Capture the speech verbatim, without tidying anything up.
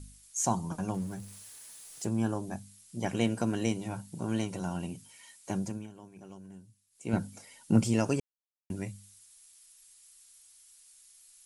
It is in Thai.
สองอารมณ์มันจะมีอารมณ์แบบอยากเล่นก็มาเล่นใช่ป่ะก็มาเล่นกับเราอะไรเงี้ยแต่มันจะมีอารมณ์อีกอารมณ์หนึ่งที่แบบบางทีเราก็อยากเล่นเว้ย